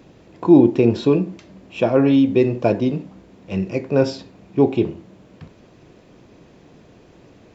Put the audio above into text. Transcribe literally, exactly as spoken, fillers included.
Khoo Teng Soon, Sha'ari Bin Tadin and Agnes Joaquim